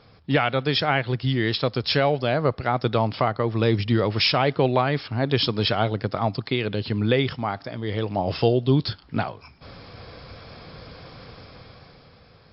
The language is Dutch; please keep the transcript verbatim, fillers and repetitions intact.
Ja, dat is eigenlijk hier is dat hetzelfde. Hè? We praten dan vaak over levensduur, over cycle life. Hè? Dus dat is eigenlijk het aantal keren dat je hem leeg maakt en weer helemaal vol doet. Nou,